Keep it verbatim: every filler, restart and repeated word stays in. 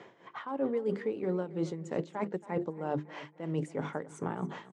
How to really create your love vision to attract the type of love that makes your heart smile.